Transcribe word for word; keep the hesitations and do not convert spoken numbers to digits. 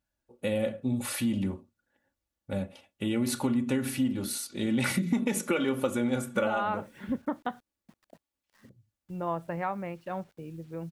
é um filho, né? Eu escolhi ter filhos, ele escolheu fazer mestrado. Nossa. Nossa, realmente é um filho, viu?